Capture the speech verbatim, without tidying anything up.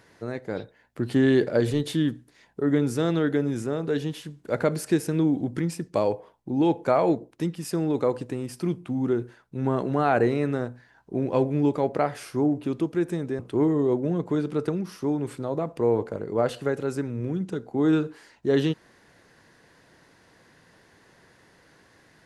né, cara? Porque a gente organizando, organizando, a gente acaba esquecendo o, o principal. O local tem que ser um local que tenha estrutura, uma, uma arena, um- algum local para show que eu tô pretendendo, tô- alguma coisa para ter um show no final da prova, cara. Eu acho que vai trazer muita coisa e a gente